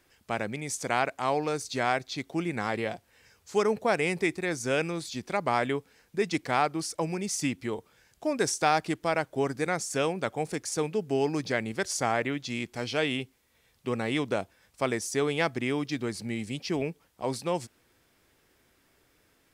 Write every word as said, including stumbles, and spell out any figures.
para ministrar aulas de arte culinária. Foram quarenta e três anos de trabalho dedicados ao município, com destaque para a coordenação da confecção do bolo de aniversário de Itajaí. Dona Hilda faleceu em abril de dois mil e vinte e um, aos noventa.